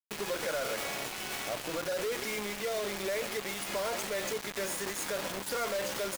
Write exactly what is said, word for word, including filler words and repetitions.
को बरकरार रखें। आपको बता दें टीम इंडिया और इंग्लैंड के बीच पांच मैचों की टेस्ट सीरीज का दूसरा मैच कल